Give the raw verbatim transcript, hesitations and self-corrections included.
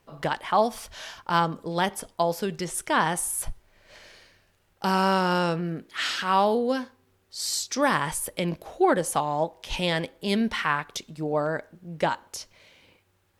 gut health. Um, let's also discuss um, how stress and cortisol can impact your gut.